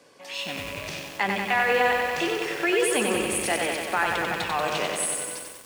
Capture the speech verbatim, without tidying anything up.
and the area increasingly studied by dermatologists.